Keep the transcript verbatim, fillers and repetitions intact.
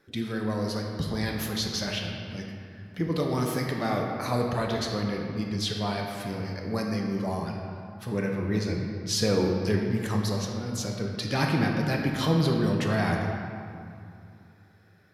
do very well is like plan for succession. Like people don't want to think about how the project's going to need to survive when they move on for whatever reason. So there becomes less of an incentive to document, but that becomes a real drag.